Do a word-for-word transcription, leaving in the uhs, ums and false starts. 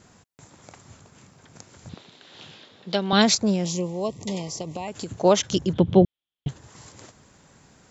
домашние животные собаки кошки и попугаи